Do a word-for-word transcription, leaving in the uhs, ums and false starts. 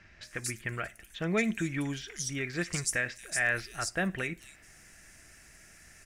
that we can write. So I'm going to use the existing test as a template